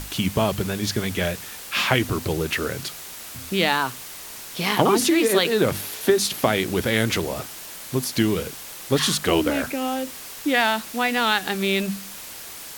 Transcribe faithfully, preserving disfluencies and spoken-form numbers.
keep up, and then he's going to get hyper belligerent. Yeah. Yeah, I Andre's see like in a fist fight with Angela. Let's do it. Let's just go oh there. Oh my god. Yeah, why not? I mean,